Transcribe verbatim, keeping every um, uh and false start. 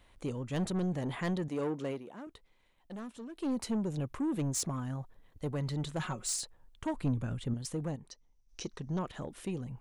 The old gentleman then handed the old lady out, and after looking at him with an approving smile, they went into the house, talking about him as they went. Kit could not help feeling